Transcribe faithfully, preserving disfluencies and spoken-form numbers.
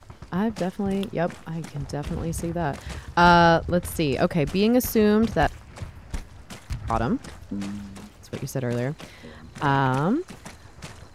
I've definitely, yep, I can definitely see that. Uh, let's see. Okay, being assumed that bottom. That's what you said earlier. Um,